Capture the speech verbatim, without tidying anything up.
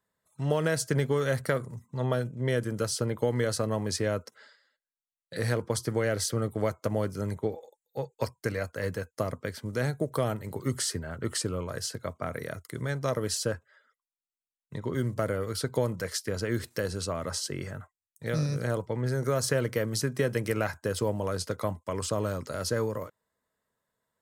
monesti niin kuin ehkä, no mä mietin tässä niin kuin omia sanomisia, että helposti voi jäädä sellainen kuva, että moitetaan niin kuin ottelijat ei tee tarpeeksi, mutta eihän kukaan niin kuin yksinään yksilölajissakaan pärjää. Että kyllä meidän tarvitsisi se, niin kuin ympäröi, se konteksti ja se yhteisö saada siihen. Ja mm. helpommin, selkeämmin se tietenkin lähtee suomalaisista kamppailusaleilta ja seuroilta.